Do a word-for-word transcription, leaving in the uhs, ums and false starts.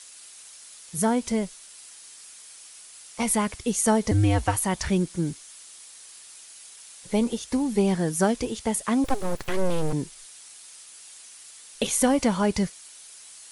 Sollte. Er sagt, ich sollte mehr Wasser trinken. Wenn ich du wäre, sollte ich das Angebot annehmen. Ich sollte heute